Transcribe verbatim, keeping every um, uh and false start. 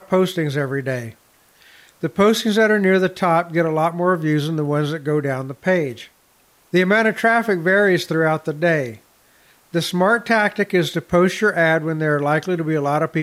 postings every day. The postings that are near the top get a lot more views than the ones that go down the page. The amount of traffic varies throughout the day. The smart tactic is to post your ad when there are likely to be a lot of people